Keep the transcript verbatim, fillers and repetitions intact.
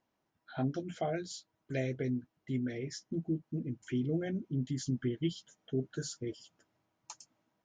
Andernfalls bleiben die meisten guten Empfehlungen in diesem Bericht totes Recht.